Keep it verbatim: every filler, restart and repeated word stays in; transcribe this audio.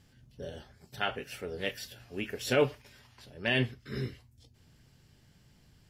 the topics for the next week or so. So, amen.